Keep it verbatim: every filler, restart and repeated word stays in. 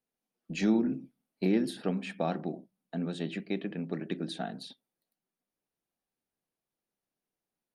Joule hails from Sparbu and was educated in political science.